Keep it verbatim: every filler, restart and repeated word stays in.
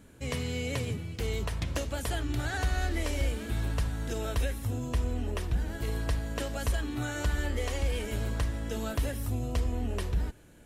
Tô passando mal, tô a ver fumo. Tô passando mal, tô a ver fumo.